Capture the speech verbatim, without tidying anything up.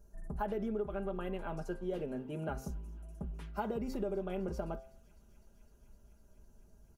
Haddadi merupakan pemain yang amat setia dengan timnas. Haddadi sudah bermain bersama